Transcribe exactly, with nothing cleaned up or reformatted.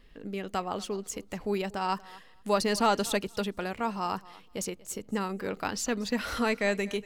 millä tavalla sulta sitten huijataan vuosien saatossakin tosi paljon rahaa, ja sitten sit ne on kyllä myös semmoisia aika jotenkin